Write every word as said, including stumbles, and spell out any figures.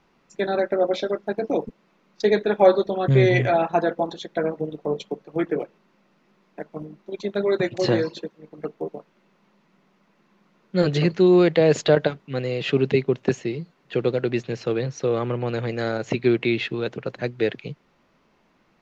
কেনার একটা ব্যাপার স্যাপার থাকে, তো সেক্ষেত্রে হয়তো তোমাকে হুম হুম। আহ, হাজার পঞ্চাশেক টাকার বন্ধু খরচ করতে হইতে পারে। এখন তুমি চিন্তা করে দেখবো আচ্ছা, যে হচ্ছে তুমি কোনটা করবা, না বুঝছো? যেহেতু এটা স্টার্ট আপ মানে শুরুতেই করতেছি, ছোটখাটো বিজনেস হবে, সো আমার মনে হয় না সিকিউরিটি ইস্যু এতটা থাকবে আর কি।